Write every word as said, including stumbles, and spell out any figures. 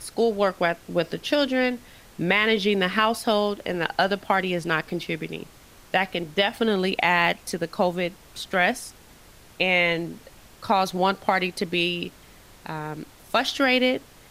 schoolwork with, with the children, managing the household, and the other party is not contributing. That can definitely add to the COVID stress and cause one party to be um, frustrated